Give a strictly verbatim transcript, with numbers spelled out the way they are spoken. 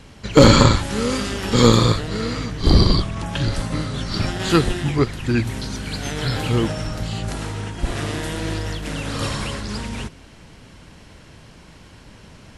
Somebody help.